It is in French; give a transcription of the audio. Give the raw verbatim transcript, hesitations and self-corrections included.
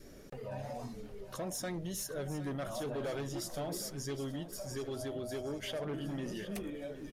trente-cinq BIS avenue des Martyrs de la Résistance, zéro huit, zéro zéro zéro Charleville-Mézières